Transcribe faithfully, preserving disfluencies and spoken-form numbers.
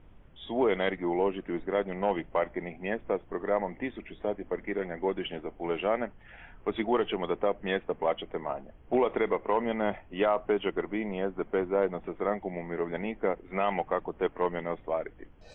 svu energiju uložiti u izgradnju novih parkirnih mjesta s programom tisuću sati parkiranja godišnje za Puležane, osigurat ćemo da ta mjesta plaćate manje. Pula treba promjene, ja, Peđa Grbin i S D P zajedno sa Strankom umirovljenika znamo kako te promjene ostvariti.